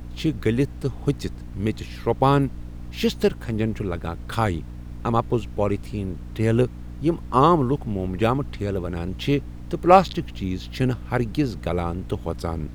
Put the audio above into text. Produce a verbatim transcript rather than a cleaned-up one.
چھِ گٔلِتھ تہٕ ہۄژِتھ میٚژِ شرٛوپان، شِشتٕر کھنٛجن چھُ لگان کھَے، اما پوٚز پالیٖتھیٖن ٹھیلہٕ یِم عام لُکھ مومجامہٕ ٹھیلہٕ ونان چھِ تہٕ پلاسٹِک چیٖز چھِنہٕ ہرگِز گلان تہٕ ہۄژان۔